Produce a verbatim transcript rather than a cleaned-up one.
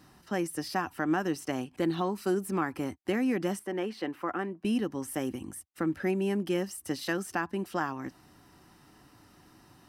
place to shop for Mother's Day than Whole Foods Market. They're your destination for unbeatable savings, from premium gifts to show-stopping flowers.